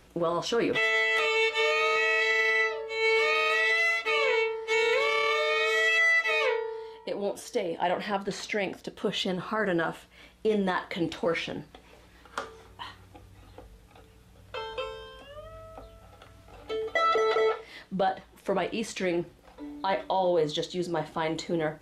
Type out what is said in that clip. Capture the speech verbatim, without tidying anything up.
Well, I'll show you. It won't stay. I don't have the strength to push in hard enough in that contortion. But for my E string, I always just use my fine tuner